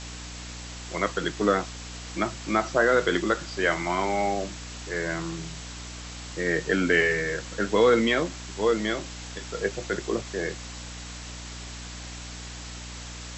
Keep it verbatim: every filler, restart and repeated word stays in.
una película, una, una saga de películas que se llamó eh, eh, el de El juego del miedo, el juego del miedo, esta- estas películas que